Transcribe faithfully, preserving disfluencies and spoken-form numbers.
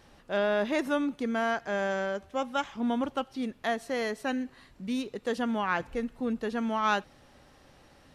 آه هذم كما آه توضح هم مرتبطين أساسا بالتجمعات، كان تكون تجمعات